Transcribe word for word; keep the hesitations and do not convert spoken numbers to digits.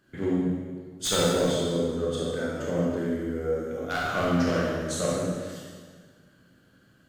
People serve us or upside down, trying to do uh, at-home training and stuff.